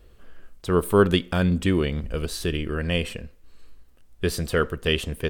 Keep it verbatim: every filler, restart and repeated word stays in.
to refer to the undoing of a city or a nation. This interpretation fits